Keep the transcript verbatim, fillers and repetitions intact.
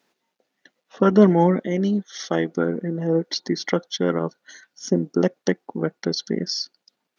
Furthermore, any fiber inherits the structure of symplectic vector space.